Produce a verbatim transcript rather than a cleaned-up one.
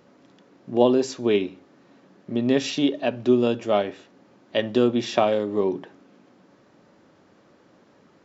Wallace Way, Munshi Abdullah Drive and Derbyshire Road